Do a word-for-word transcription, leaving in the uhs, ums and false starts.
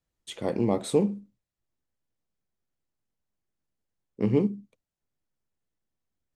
Süßigkeiten magst du? Mhm.